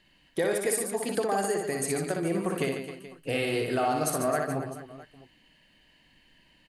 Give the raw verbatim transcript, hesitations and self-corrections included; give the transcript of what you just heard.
Ya ves que es un poquito más de tensión también porque eh, la banda sonora como